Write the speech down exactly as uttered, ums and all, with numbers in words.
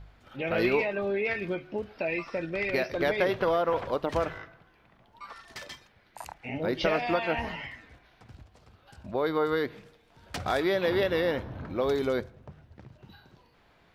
Ya lo vi, ya lo vi, el hijo de puta, ahí está el medio, ahí está el medio. Quédate ahí, te voy a dar otra par. Mucha. Ahí están las placas. Voy, voy, voy. Ahí viene, viene, viene. Lo vi, lo vi.